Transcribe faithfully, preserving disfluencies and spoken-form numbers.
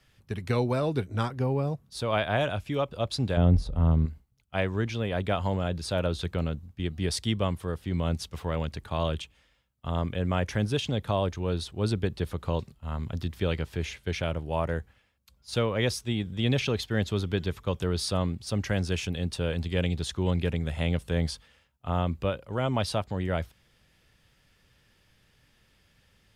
Did it go well? Did it not go well? So I, I had a few up, ups and downs. Um, I originally, I got home and I decided I was going to be, be a ski bum for a few months before I went to college. Um, and my transition to college was was a bit difficult. Um, I did feel like a fish fish out of water. So I guess the the initial experience was a bit difficult. There was some some transition into into getting into school and getting the hang of things. Um, but around my sophomore year, I